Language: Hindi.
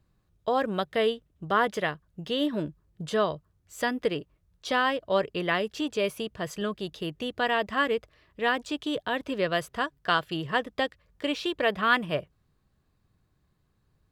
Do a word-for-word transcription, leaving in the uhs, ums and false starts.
और मकई, बाजरा, गेहूँ, जौ, संतरे, चाय और इलायची जैसी फसलों की खेती पर आधारित राज्य की अर्थव्यवस्था काफी हद तक कृषि प्रधान है।